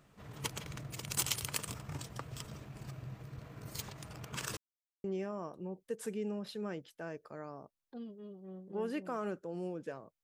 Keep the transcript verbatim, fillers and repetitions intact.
には乗って次の島行きたいから、うんうんうんうんうん、ごじかんあると思うじゃん。